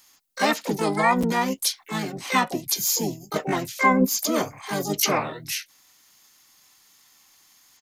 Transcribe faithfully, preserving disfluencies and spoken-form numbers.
After the long night, I am happy to see that my phone still has a charge.